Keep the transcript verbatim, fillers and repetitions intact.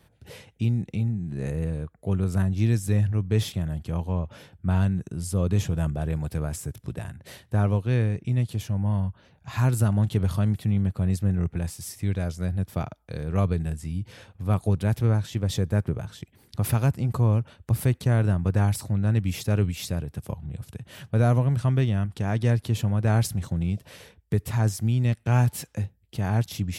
این این قل و زنجیر ذهن رو بشکنن که آقا من زاده شدم برای متوسط بودن. در واقع اینه که شما هر زمان که بخوای میتونی مکانیزم نوروپلاستیسیتی رو در ذهنت را بندازی و قدرت ببخشی و شدت ببخشی و فقط این کار با فکر کردن، با درس خوندن بیشتر و بیشتر اتفاق میفته. و در واقع میخوام بگم که اگر که شما درس میخونید به تضمین قطع که هر چی